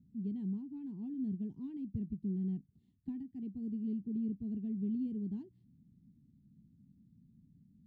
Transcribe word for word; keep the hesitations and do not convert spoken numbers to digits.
என மாகாண ஆளுநர்கள் ஆணை பிறப்பித்துள்ளனர். கடற்கரை பகுதிகளில் குடியிருப்பவர்கள் வெளியேறுவதால்